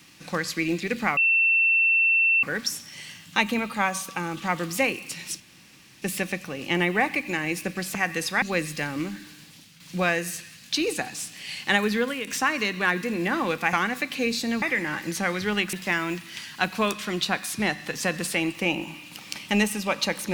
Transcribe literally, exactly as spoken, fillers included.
of course, reading through the Proverbs, I came across um, Proverbs eight specifically, and I recognized the person who had this wisdom was Jesus. And I was really excited when I didn't know if I personification of it or not. And so I was really found a quote from Chuck Smith that said the same thing. And this is what Chuck Smith